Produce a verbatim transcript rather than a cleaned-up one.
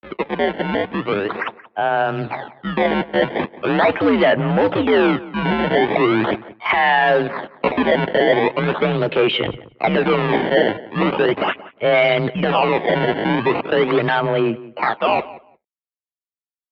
Um, likely that multiple have on the same location. And the anomaly